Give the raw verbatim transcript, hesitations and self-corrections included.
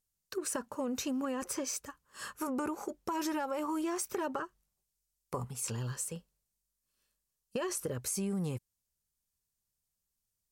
Tu sa končí moja cesta, v bruchu pažravého jastraba, pomyslela si. Jastrab si ju nevšimol.